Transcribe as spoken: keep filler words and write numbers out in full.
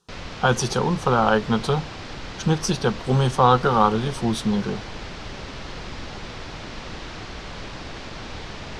Als sich der Unfall ereignete, schnitt sich der Brummifahrer gerade die Fußnägel.